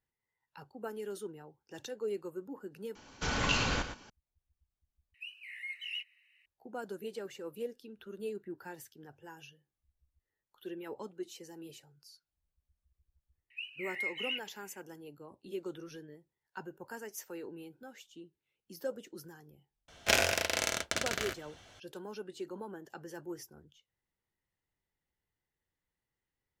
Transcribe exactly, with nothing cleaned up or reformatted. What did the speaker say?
A Kuba nie rozumiał, dlaczego jego wybuchy gniewu... Kuba dowiedział się o wielkim turnieju piłkarskim na plaży, który miał odbyć się za miesiąc. Była to ogromna szansa dla niego i jego drużyny, aby pokazać swoje umiejętności i zdobyć uznanie. Kuba wiedział, że to może być jego moment, aby zabłysnąć.